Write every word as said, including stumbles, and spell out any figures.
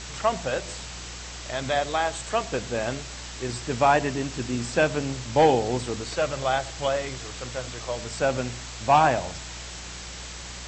trumpet, and that last trumpet then is divided into these seven bowls, or the seven last plagues, or sometimes they're called the seven vials.